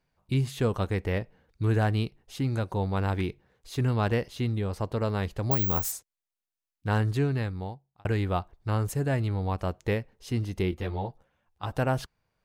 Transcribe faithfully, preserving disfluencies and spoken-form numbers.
一生かけて無駄に神学を学び、死ぬまで真理を悟らない人もいます。何十年も、あるいは何世代にもわたって信じていても、新しく